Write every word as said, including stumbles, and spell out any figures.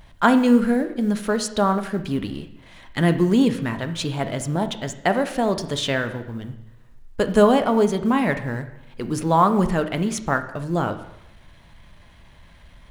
I knew her in the first dawn of her beauty, and I believe, madam, she had as much as ever fell to the share of a woman. But though I always admired her, it was long without any spark of love.